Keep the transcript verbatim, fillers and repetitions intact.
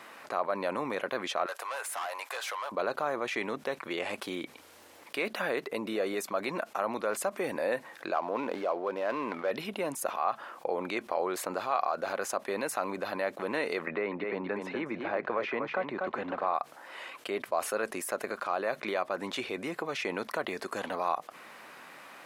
තාවන් යනු මෙරට විශාලතම සායනික ශ්‍රම බලකාය වශයෙන්ුත් දැක්විය හැකි. කේටහයිට් එන් ඩී අයි එස් මගින් අරමුදල් සපයන ළමුන් යෞවනයන් වැඩිහිටියන් සහ ඔවුන්ගේ පවුල් සඳහා ආධාර සපයන සංවිධානයක් වන එවරිඩේ ඉන්ඩිපෙන්ඩන්ස් විධායක වශයෙන් කටයුතු කරනවා. කේට් වසර තිස් හතක කාලයක් ලියාපදිංචි හෙදියක වශයෙන්ුත් කටයුතු කරනවා.